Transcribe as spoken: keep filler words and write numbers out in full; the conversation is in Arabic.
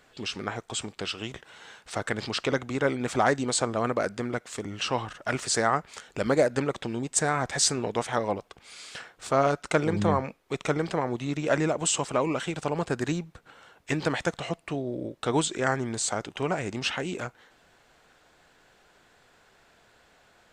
مش من ناحية قسم التشغيل. فكانت مشكلة كبيرة، لأن في العادي مثلا لو أنا بقدم لك في الشهر ألف ساعة، لما أجي أقدم لك تمنمية ساعة هتحس إن الموضوع فيه حاجة غلط. فاتكلمت تمام. مع اتكلمت مع مديري، قال لي لا بص، هو في الأول والأخير طالما تدريب أنت محتاج تحطه كجزء يعني من الساعات. قلت له لا، هي دي مش حقيقة.